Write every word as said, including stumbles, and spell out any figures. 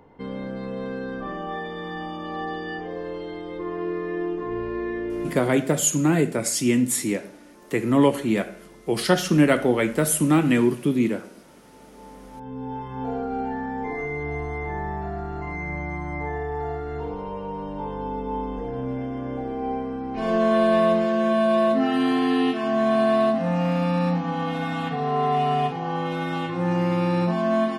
Gaitasuna eta zientzia, teknologia, osasunerako gaitasuna neurtu dira.